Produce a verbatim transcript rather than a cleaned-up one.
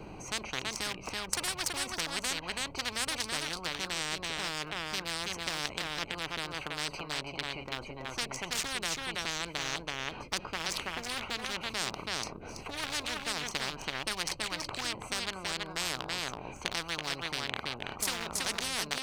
centuries. So, so, so that was one study. We then, we then did another study looking at um, females uh, in popular films from nineteen ninety to two thousand six, and sure enough, we found that across four hundred films, four hundred films, there was two point seven one males to every one female. So, so again,